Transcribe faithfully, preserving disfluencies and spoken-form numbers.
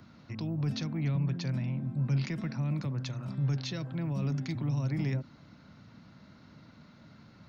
तो वो बच्चा कोई आम बच्चा नहीं बल्कि पठान का बच्चा था। बच्चे अपने वालिद की कुल्हाड़ी ले